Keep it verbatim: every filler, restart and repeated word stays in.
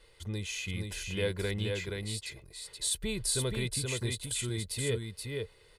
щит для ограниченности. Спит самокритичность в суете,